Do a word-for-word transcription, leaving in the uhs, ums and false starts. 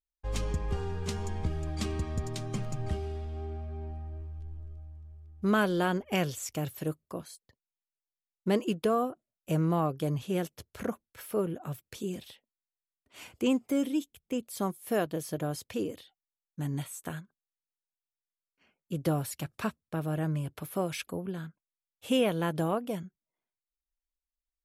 Mallan älskar frukost. Men idag är magen helt proppfull av pirr. Det är inte riktigt som födelsedagspirr, men nästan. Idag ska pappa vara med på förskolan. Hela dagen.